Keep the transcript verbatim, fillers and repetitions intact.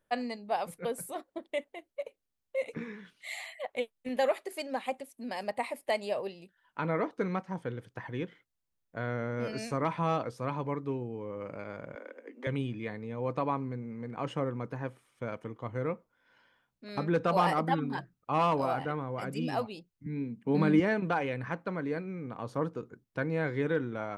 فنن بقى في قصة. انت رحت فين محاتف متاحف تانية؟ قولي. انا رحت المتحف اللي في التحرير. أه امم. الصراحة الصراحة برضو أه جميل يعني. هو طبعا من من أشهر المتاحف في القاهرة. امم. قبل طبعا قبل الم... واقدمها. اه هو وأقدمها قديم وقديم. قوي. مم. امم. ومليان بقى يعني، حتى مليان آثار ت- تانية غير